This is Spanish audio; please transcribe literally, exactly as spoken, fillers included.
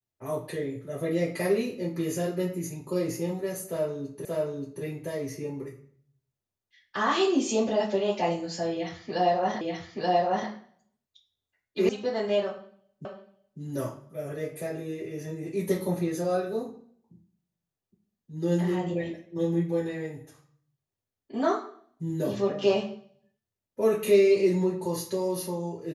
Ah, ok. La Feria de Cali empieza el veinticinco de diciembre hasta el, hasta el treinta de diciembre. Ah, en diciembre la Feria de Cali, no sabía, la verdad, la verdad. Y Sí. principios de enero. No, la Feria de Cali es en- Y te confieso algo, no es muy Ajá, dime. buen, no es muy buen evento. ¿No? ¿Y No, por qué? porque es muy costoso,